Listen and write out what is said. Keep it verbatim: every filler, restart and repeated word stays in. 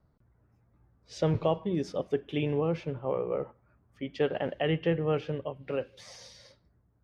Some copies of the clean version, however, feature an edited version of Drips.